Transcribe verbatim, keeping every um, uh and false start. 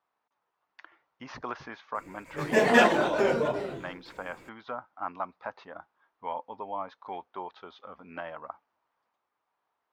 Aeschylus's fragmentary names Phaethusa and Lampetia, who are otherwise called daughters of Neaera.